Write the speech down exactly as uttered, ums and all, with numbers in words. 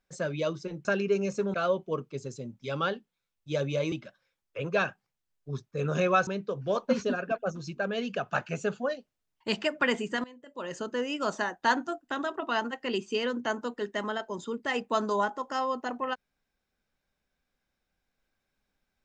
se había ausentado salir en ese momento porque se sentía mal y había ido. Venga, usted no se va a momento, bote y se larga para su cita médica. ¿Para qué se fue? Es que precisamente por eso te digo, o sea, tanto, tanta propaganda que le hicieron, tanto que el tema de la consulta, y cuando va a tocar votar por la